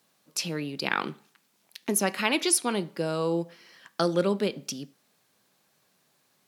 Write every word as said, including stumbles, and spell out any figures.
tear you down. And so I kind of just want to go a little bit deep